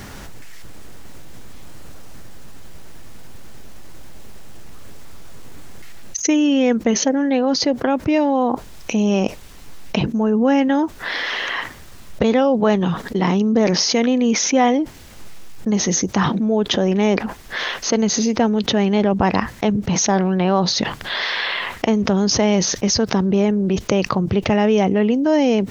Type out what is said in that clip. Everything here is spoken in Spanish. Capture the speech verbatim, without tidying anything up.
Sí, empezar un negocio propio eh, es muy bueno, pero bueno, la inversión inicial necesitas mucho dinero. Se necesita mucho dinero para empezar un negocio. Entonces, eso también, viste, complica la vida. Lo lindo de,